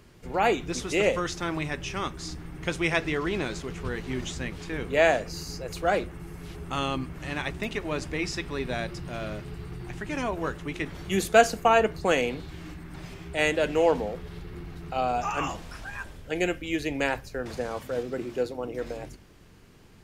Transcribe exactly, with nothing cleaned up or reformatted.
Right. This was did. the first time we had chunks because we had the arenas, which were a huge thing too. Yes, that's right. Um, and I think it was basically that uh, I forget how it worked. We could you specified a plane and a normal. Uh, oh I'm, crap! I'm going to be using math terms now for everybody who doesn't want to hear math.